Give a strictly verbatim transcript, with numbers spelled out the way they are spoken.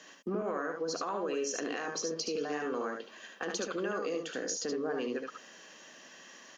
Moore was always an absentee landlord and took no interest in running the